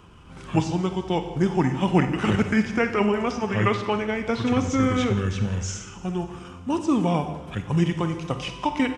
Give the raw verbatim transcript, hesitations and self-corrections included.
もうそんなこと根掘り葉掘り伺っていきたいと思いますので、はい、よろしくお願いいたします。よろしくお願いします。あのまずは、はい、アメリカに来たきっかけ